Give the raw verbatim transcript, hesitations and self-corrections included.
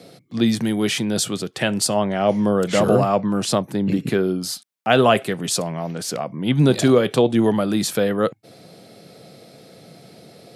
leaves me wishing this was a ten-song album or a double sure. album or something, because I like every song on this album. Even the yeah. two I told you were my least favorite.